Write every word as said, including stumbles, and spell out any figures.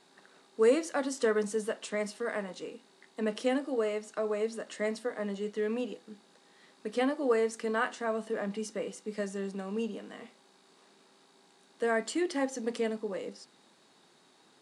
Waves are disturbances that transfer energy, and mechanical waves are waves that transfer energy through a medium. Mechanical waves cannot travel through empty space because there is no medium there. There are two types of mechanical waves.